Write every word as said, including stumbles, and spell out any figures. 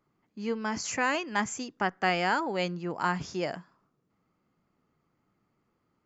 You must try Nasi Pattaya when you are here